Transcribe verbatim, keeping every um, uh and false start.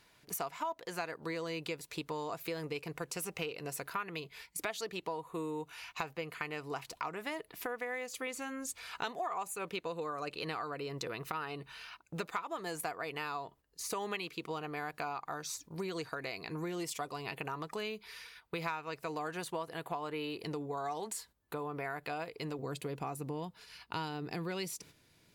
self-help is that it really gives people a feeling they can participate in this economy, especially people who have been kind of left out of it for various reasons, um, or also people who are like in it already and doing fine. The problem is that right now, so many people in America are really hurting and really struggling economically. We have like the largest wealth inequality in the world. Go America in the worst way possible. Um, and really st-